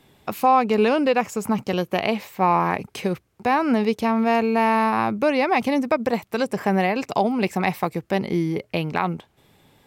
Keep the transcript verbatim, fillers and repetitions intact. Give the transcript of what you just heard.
Fagerlund, det är dags att snacka lite F A-cupen. Vi kan väl börja med, kan du inte bara berätta lite generellt om liksom F A-cupen i England?